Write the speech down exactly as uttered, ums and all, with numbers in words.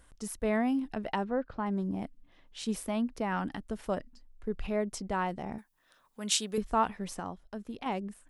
Despairing of ever climbing it, she sank down at the foot, prepared to die there, when she bethought herself of the eggs